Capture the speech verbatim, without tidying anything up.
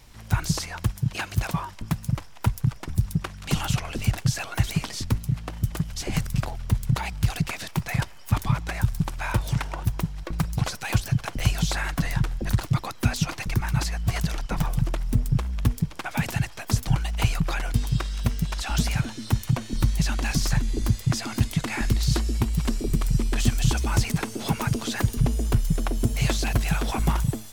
tanssia, ihan mitä vaan. Milloin sulla oli viimeksi sellainen fiilis? Se hetki, kun kaikki oli kevyttä ja vapaata ja vähän hullua. Kun sä tajusit, että ei ole sääntöjä, jotka pakottais sua tekemään asiat tietyllä tavalla. Mä väitän, että se tunne ei ole kadonnut. Se on siellä. Ja se on tässä. Ja se on nyt jo käynnissä. Kysymys on vaan siitä, huomaatko sen? Ja jos sä et vielä huomaa,